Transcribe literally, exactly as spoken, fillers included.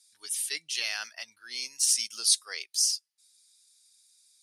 with fig jam and green seedless grapes.